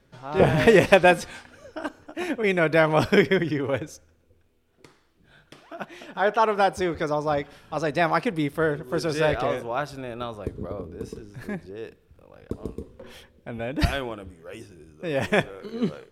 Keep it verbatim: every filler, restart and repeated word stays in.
Yeah, that's... we know damn well who you was. I thought of that too because I was like, I was like, damn, I could be first, first or second. I was watching it and I was like, bro, this is legit. Like, I don't, and then I didn't want to be racist. Like, yeah. You know, like,